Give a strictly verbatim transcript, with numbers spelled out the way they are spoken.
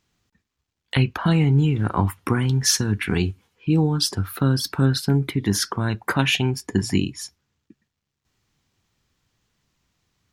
A pioneer of brain surgery, he was the first person to describe Cushing's disease.